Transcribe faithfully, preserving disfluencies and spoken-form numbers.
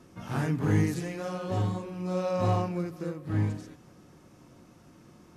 I'm breezing along, along with the breeze.